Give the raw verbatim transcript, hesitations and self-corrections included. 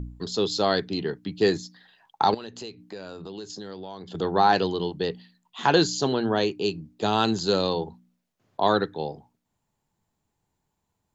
I'm so sorry, Peter, because I want to take uh, the listener along for the ride a little bit. How does someone write a gonzo article?